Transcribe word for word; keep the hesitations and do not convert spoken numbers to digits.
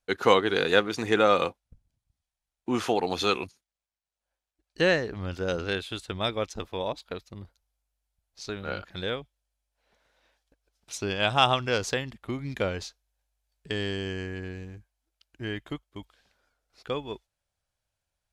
øh, kokke der. Jeg vil sådan hellere udfordre mig selv. Ja, men det, altså, jeg synes, det er meget godt taget på overskrifterne. Se, hvad ja. man kan lave. Så jeg har ham der, Sam the Cooking Guys. Øh, øh, cookbook. Skobog.